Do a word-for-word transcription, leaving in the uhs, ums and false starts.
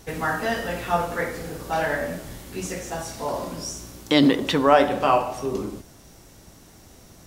market, like how to break through the clutter and be successful. And to write about food.